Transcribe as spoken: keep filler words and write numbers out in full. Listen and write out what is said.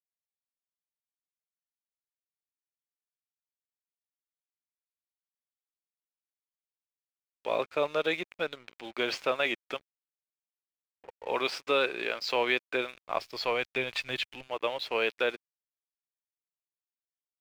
Balkanlara gitmedim. Bulgaristan'a gittim. Orası da yani Sovyetlerin, aslında Sovyetlerin içinde hiç bulunmadı ama Sovyetler